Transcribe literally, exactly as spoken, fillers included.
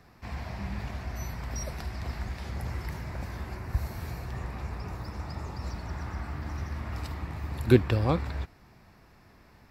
Good dog.